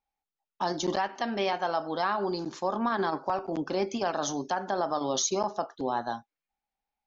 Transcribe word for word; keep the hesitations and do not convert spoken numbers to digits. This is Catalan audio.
El jurat també ha d'elaborar un informe en el qual concreti el resultat de l'avaluació efectuada.